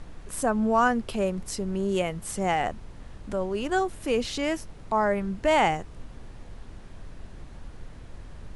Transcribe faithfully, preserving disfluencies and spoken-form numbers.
Someone came to me and said, "The little fishes are in bed."